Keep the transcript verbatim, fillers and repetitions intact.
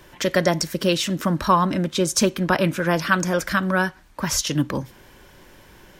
Trick identification from palm images taken by infrared handheld camera, questionable.